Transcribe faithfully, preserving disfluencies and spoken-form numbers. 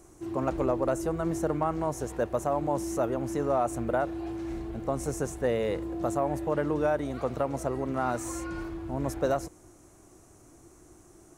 Con la colaboración de mis hermanos este, pasábamos, habíamos ido a sembrar, entonces este, pasábamos por el lugar y encontramos algunas, unos pedazos